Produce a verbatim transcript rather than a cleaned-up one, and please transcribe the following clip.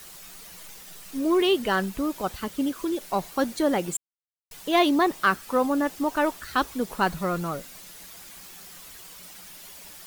মোৰ এই গানটোৰ কথাখিনি শুনি অসহ্য লাগিছে। এয়া ইমান আক্ৰমণাত্মক আৰু খাপ নোখোৱা ধৰণৰ।